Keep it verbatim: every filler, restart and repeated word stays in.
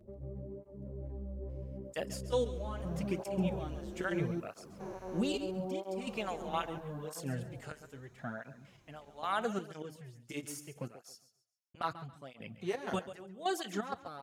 that still wanted to continue on this journey with us. We did take in a lot of new listeners because of the return, and a lot of the new listeners did stick with us. Not complaining. Yeah. But there was a drop-off